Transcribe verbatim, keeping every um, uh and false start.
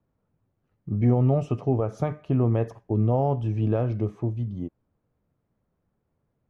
Burnon se trouve à cinq kilomètres au nord du village de Fauvilliers.